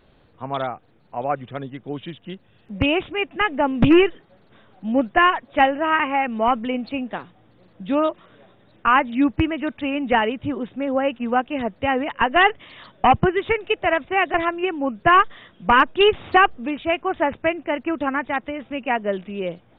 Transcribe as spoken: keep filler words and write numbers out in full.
हमारा आवाज उठाने की कोशिश की। देश में इतना गंभीर मुद्दा चल रहा है मॉब लिंचिंग का, जो आज यूपी में जो ट्रेन जारी थी उसमें हुआ एक युवा की हत्या हुई। अगर ऑपोजिशन की तरफ से अगर हम ये मुद्दा बाकी सब विषय को सस्पेंड करके उठाना चाहते हैं, इसमें क्या गलती है?